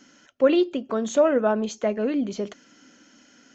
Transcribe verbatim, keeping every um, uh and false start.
Poliitik on solvamistega üldiselt